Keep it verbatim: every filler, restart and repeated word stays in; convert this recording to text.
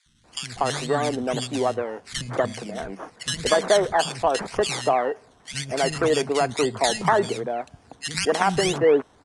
parse run, and then a few other subcommands. If I say fparse quick start, and I create a directory called pydata, what happens is